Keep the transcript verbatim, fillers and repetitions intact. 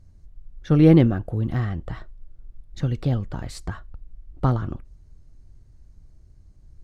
Se oli enemmän kuin ääntä. Se oli keltaista, palanut.